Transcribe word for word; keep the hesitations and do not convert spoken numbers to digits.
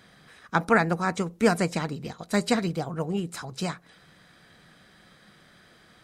啊，不然的话就不要在家里聊，在家里聊容易吵架。